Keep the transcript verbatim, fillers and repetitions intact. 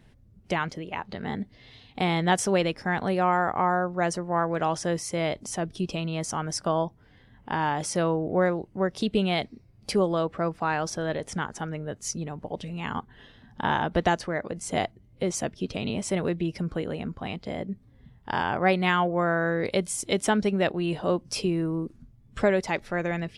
down to the abdomen. And that's the way they currently are. Our reservoir would also sit subcutaneous on the skull. Uh, so we're we're keeping it to a low profile so that it's not something that's, you know, bulging out. Uh, but that's where it would sit, is subcutaneous, and it would be completely implanted. Uh, right now, we're it's it's something that we hope to prototype further in the